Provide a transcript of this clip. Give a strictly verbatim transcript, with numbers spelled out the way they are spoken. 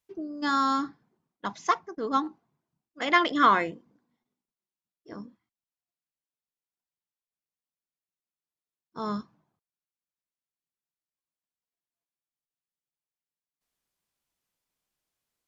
uh, đọc sách các thứ không? Đấy đang định hỏi. Ờ.